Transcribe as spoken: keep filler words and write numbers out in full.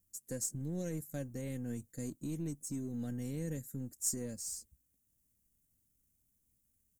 estas nuraj fadenoj kaj ili tiumaniere funkcias.